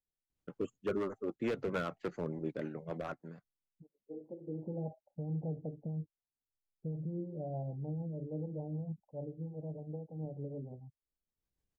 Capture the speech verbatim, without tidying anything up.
कुछ जरूरत होती है तो मैं आपसे फोन भी कर लूंगा बाद में। बिल्कुल बिल्कुल आप फोन कर सकते हैं, क्योंकि अ, मैं अवेलेबल जाऊंगा, कॉलेज में मेरा बंद है तो मैं अवेलेबल जाऊंगा।